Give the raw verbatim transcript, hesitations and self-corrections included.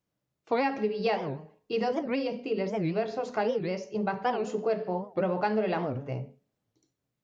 Fue acribillado, y doce proyectiles de diversos calibres impactaron su cuerpo, provocándole la muerte.